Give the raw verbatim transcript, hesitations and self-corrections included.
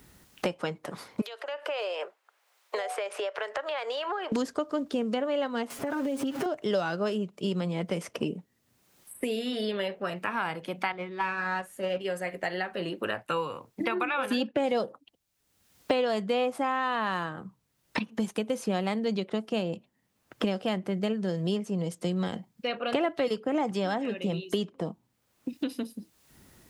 te cuento. Yo creo que, no sé, si de pronto me animo y busco con quién verme la más tardecito, lo hago y, y mañana te escribo. Sí, me cuentas a ver qué tal es la serie, o sea, qué tal es la película, todo. Yo por la mañana... Sí, pero, pero es de esa... Ay, pues que te estoy hablando, yo creo que creo que antes del dos mil, si no estoy mal. De pronto, que la película lleva su tiempito.